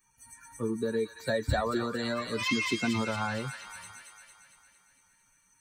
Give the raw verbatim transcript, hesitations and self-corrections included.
और उधर एक साइड चावल हो रहे हैं और उसमें चिकन हो रहा है।